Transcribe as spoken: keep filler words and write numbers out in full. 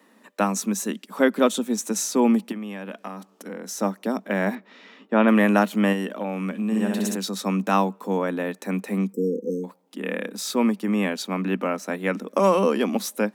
dansmusik. Självklart så finns det så mycket mer att uh, söka. Uh, jag har nämligen lärt mig om nya artister såsom Dauko eller Tentenko och uh, så mycket mer. Så man blir bara så här helt, åh, jag måste